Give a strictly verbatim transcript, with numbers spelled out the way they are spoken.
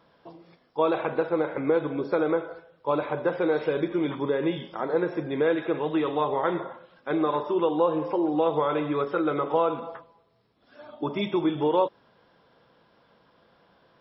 قال حدثنا حماد بن سلمة قال حدثنا ثابت البناني عن أنس بن مالك رضي الله عنه أن رسول الله صلى الله عليه وسلم قال: أتيت بالبراق